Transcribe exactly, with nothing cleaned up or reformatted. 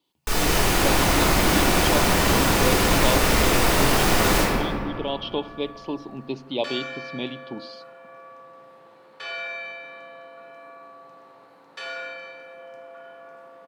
des Kohlenhydratstoffwechsels und des Diabetes mellitus.